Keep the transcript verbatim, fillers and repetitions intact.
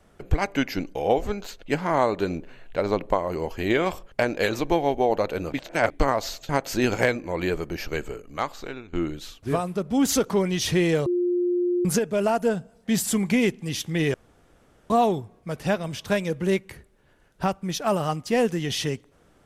Een plat dutje avond gehalten, dat is al een paar jaar her. En Elseborger war dat een iets past, hat sie Rentnerleven beschreven. Marcel Hös. Wann der Busse kon ich her, sie belade bis zum geht nicht mehr. Frau mit herrem strenge Blick hat mich allerhand Gelde geschickt.